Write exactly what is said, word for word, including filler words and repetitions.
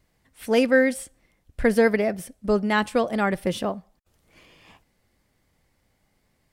Flavors, preservatives, both natural and artificial.